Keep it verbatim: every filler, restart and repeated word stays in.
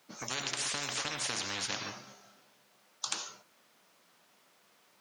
Good Saint Francis Museum.